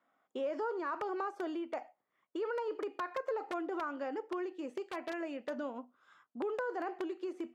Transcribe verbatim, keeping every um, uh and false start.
ஏதோ ஞாபகமா சொல்லிட்ட, இவனை இப்படி பக்கத்துல கொண்டு வாங்கன்னு புலிகேசி கட்டளை இட்டதும் குண்டோதரன் புலிகேசி